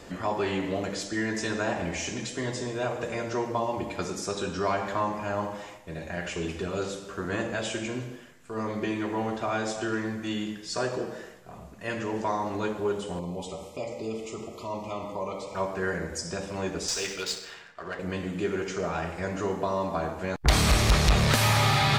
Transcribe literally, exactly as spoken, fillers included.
You probably won't experience any of that, and you shouldn't experience any of that with the androgen balm because it's such a dry compound, and it actually does prevent estrogen from being aromatized during the cycle. Um, androgen balm liquid is one of the most effective triple compound products out there, and it's definitely the safest. I recommend you give it a try. Androgen balm by Advanced